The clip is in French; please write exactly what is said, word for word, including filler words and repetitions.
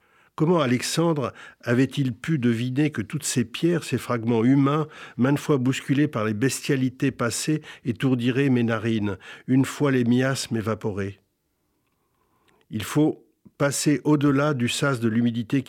Comment Alexandre avait-il pu deviner que toutes ces pierres, ces fragments humains, maintes fois bousculés par les bestialités passées, étourdiraient mes narines, une fois les miasmes évaporés ? Il faut passer au-delà du sas de l'humidité